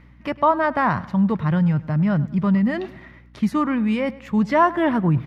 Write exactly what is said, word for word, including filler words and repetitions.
꽤 뻔하다 정도 발언이었다면 이번에는 기소를 위해 조작을 하고 있다.